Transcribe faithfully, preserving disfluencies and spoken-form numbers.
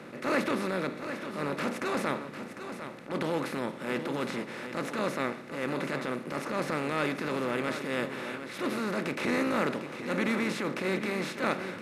ただ一つなんかあの達川さん元ホークスのヘッドコーチ達川さん、えー、元キャッチャーの達川さんが言ってたことがありまして、一つだけ懸念があると。 ダブリュービーシー を経験した